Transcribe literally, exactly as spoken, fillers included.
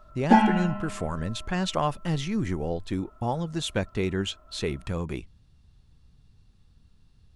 The afternoon performance passed off as usual to all of the spectators save Toby.